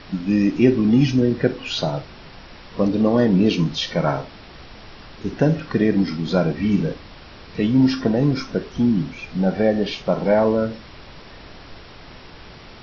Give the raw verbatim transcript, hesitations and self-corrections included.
de hedonismo encapuçado, quando não é mesmo descarado. De tanto querermos gozar a vida, caímos que nem nos patinhos na velha esparrela